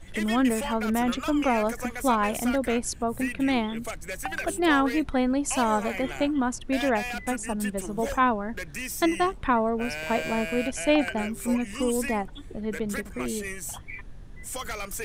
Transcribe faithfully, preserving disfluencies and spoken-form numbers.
and wondered how the magic umbrella could fly and obey spoken commands, but now he plainly saw that the thing must be directed by some invisible power, and that power was quite likely to save them from the cruel death that had been decreed.